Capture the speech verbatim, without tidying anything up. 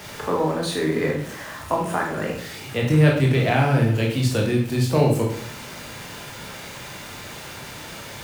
prøve at undersøge omfanget af. Ja, det her P P R-register, det, det står for